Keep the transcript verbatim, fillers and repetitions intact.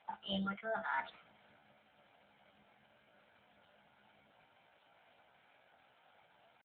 pakai Motorrad.